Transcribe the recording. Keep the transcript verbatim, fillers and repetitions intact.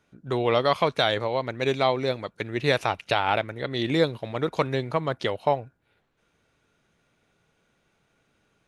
ดูแล้วก็เข้าใจเพราะว่ามันไม่ได้เล่าเรื่องแบบเป็นวิทยาศาสตร์จ๋าแต่มันก็มีเรื่องของมนุษย์คนหนึ่งเข้ามาเกี่ยวข้อง